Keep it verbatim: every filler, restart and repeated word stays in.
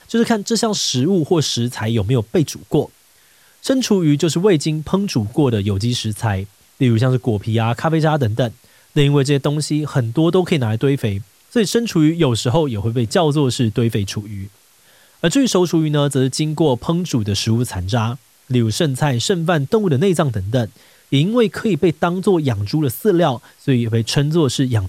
就是看这项食物或食材有没有被煮过。生厨余就是未经烹煮过的有机食材，例如像是果皮啊、咖啡渣等等。那因为这些东西很多都可以拿来堆肥，所以生厨余有时候也会被叫做是堆肥厨余。而至于熟厨余呢，则是经过烹煮的食物残渣，例如剩菜、剩饭、动物的内脏等等，也因为可以被当作养猪的饲料，所以也被称作是养